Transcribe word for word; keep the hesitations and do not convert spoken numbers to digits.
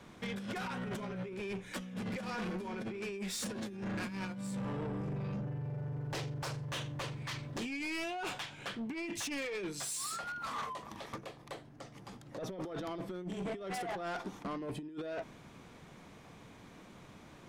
God would wanna be, God would wanna be such an asshole. Yeah, bitches! That's my boy Jonathan. He likes to clap. I don't know if you knew that.